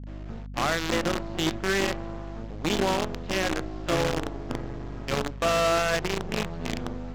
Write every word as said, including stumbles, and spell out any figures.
Our little secret, we won't tell a soul. Nobody needs to